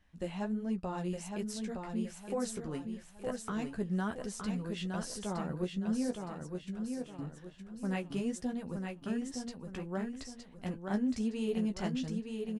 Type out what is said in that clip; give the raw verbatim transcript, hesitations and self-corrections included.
The heavenly bodies, it struck me forcibly that I could not distinguish a star which near when I gazed on it with I gazed on it with direct and undeviating attention.